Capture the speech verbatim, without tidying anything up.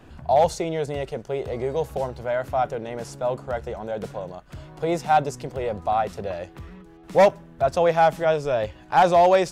All seniors need to complete a Google form to verify if their name is spelled correctly on their diploma. Please have this completed by today. Well, that's all we have for you guys today. As always,